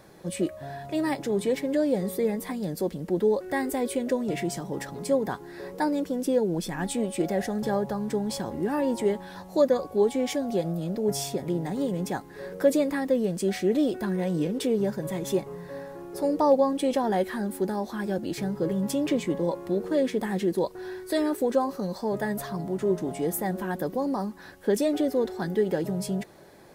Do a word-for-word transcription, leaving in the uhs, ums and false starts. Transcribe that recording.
去。另外，主角陈哲远虽然参演作品不多，但在圈中也是小有成就的。当年凭借武侠剧《绝代双骄》当中小鱼儿一角，获得国剧盛典年度潜力男演员奖，可见他的演技实力，当然颜值也很在线。从曝光剧照来看，服道画要比《山河令》精致许多，不愧是大制作。虽然服装很厚，但藏不住主角散发的光芒，可见制作团队的用心。